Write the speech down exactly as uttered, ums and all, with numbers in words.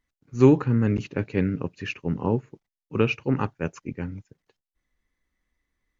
So kann man nicht erkennen, ob sie stromauf- oder stromabwärts gegangen sind.